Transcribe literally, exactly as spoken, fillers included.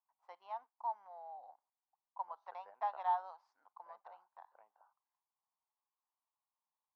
serían como, como treinta grados, como treinta. treinta.